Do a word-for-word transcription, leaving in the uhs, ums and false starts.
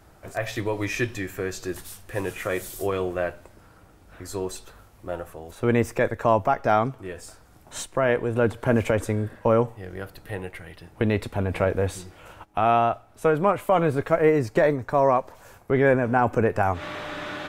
Actually, what we should do first is penetrate, oil that exhaust manifold. So we need to get the car back down. Yes. Spray it with loads of penetrating oil. Yeah, we have to penetrate it. We need to penetrate this. Mm. Uh, so as much fun as it is getting the car up, we're going to now put it down.